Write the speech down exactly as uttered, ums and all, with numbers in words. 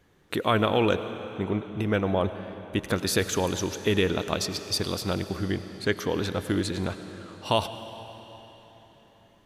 aina olleet niin kuin nimenomaan pitkälti seksuaalisuus edellä tai siis sellaisena niin kuin hyvin seksuaalisena fyysisenä hahmona.